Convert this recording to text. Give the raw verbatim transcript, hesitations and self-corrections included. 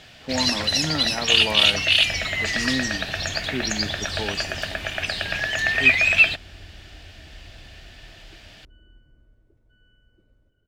form our inner and outer lives with meaning through the use of poetry. Peace.